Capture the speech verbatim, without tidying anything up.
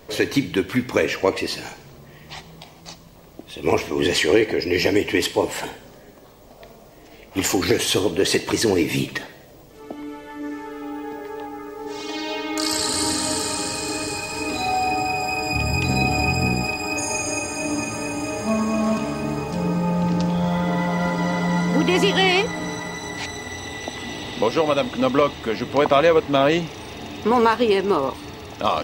Ce type de plus près, je crois que c'est ça. Seulement, je peux vous assurer que je n'ai jamais tué ce prof. Il faut que je sorte de cette prison et vite. Vous désirez? Bonjour, Madame Knobloch. Je pourrais parler à votre mari? Mon mari est mort. Ah,